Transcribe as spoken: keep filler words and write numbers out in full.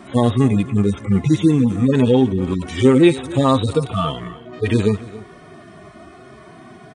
transmitting with competing mineral with various cars at a time. It is a